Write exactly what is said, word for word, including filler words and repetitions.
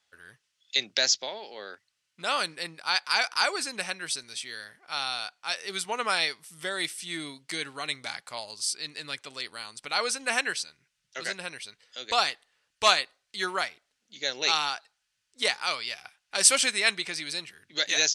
In best ball or no? And and I, I, I was into Henderson this year. Uh, I, it was one of my very few good running back calls in, in like the late rounds. But I was into Henderson. I was okay. into Henderson. Okay. But but you're right. You got late. Uh, yeah. Oh yeah. Especially at the end because he was injured. Right. Yeah. That's